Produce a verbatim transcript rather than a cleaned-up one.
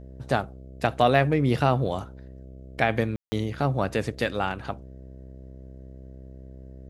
จากจากตอนแรกไม่มีค่าหัวกลายเป็นมีค่าหัวเจ็ดสิบเจ็ดล้านครับ